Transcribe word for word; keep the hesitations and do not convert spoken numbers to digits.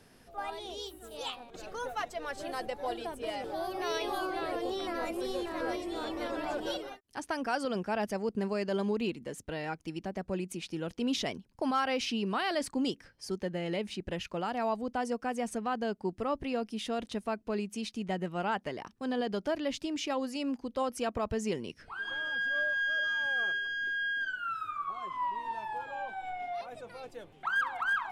Poliție! Și cum face mașina de poliție? Asta în cazul în care ați avut nevoie de lămuriri despre activitatea polițiștilor timișeni. Cu mare și mai ales cu mic, sute de elevi și preșcolari au avut azi ocazia să vadă cu proprii ochișori ce fac polițiștii de adevăratelea. Unele dotări le știm și auzim cu toții aproape zilnic. Hai să facem!